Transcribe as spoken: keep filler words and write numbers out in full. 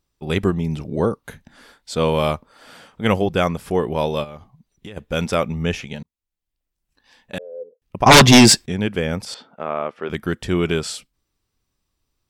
labor means work. So uh, we're going to hold down the fort while uh, yeah, Ben's out in Michigan. And apologies in advance uh, for the gratuitous